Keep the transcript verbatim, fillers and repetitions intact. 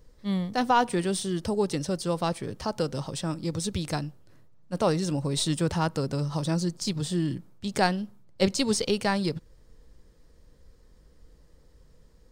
嗯，但发觉就是透过检测之后发觉他得的好像也不是 B 肝，那到底是怎么回事？就他得的好像是既不是 B 肝，哎，既不是 A 肝，也